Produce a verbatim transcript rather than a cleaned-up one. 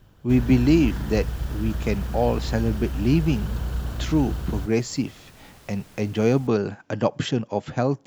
We believe that we can all celebrate living through progressive and enjoyable adoption of healthy